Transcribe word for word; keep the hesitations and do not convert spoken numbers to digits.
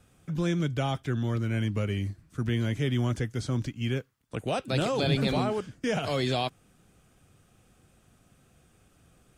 I blame the doctor more than anybody for being like, hey, do you want to take this home to eat it? Like what? Like no. Letting him. Why would, yeah. Oh, he's off.